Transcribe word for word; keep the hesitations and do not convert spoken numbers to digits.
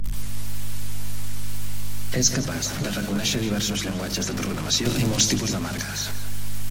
És capaç de reconèixer diversos llenguatges de programació i molts tipus de marques.